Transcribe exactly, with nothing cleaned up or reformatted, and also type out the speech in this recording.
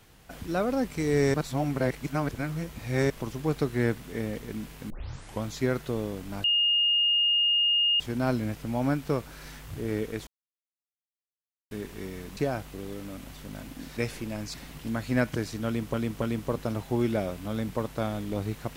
La verdad que más sombra que no tenerme, eh, por supuesto que eh, el, el concierto nacional en este momento eh, es eh, eh, ya por el gobierno nacional, desfinancia. Imagínate si no le, le, le importan los jubilados, no le importan los discapacitados.